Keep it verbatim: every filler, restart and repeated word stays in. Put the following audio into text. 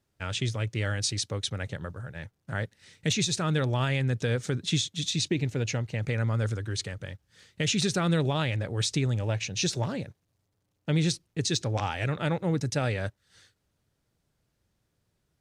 Now she's like the R N C spokesman. I can't remember her name. All right. And she's just on there lying that the, for she's, she's speaking for the Trump campaign. I'm on there for the Goose campaign. And she's just on there lying that we're stealing elections. Just lying. I mean, just, it's just a lie. I don't, I don't know what to tell you.